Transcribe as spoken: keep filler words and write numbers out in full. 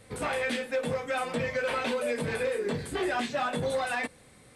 Science is the program bigger than money today. Me a shot boy like